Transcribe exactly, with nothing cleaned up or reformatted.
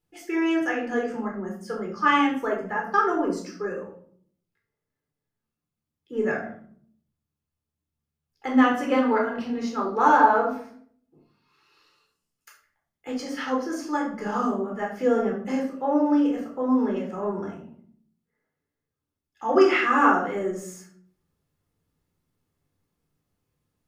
Experience, I can tell you from working with so many clients, like, that's not always true either. And that's, again, where unconditional love, it just helps us let go of that feeling of if only, if only, if only. All we have is